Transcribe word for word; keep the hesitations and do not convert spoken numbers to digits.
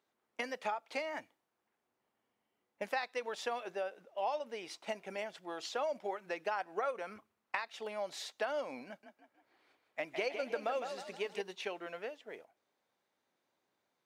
in the top ten. In fact, they were so the all of these Ten Commandments were so important that God wrote them actually on stone and, and gave them to Moses to give to the children of Israel.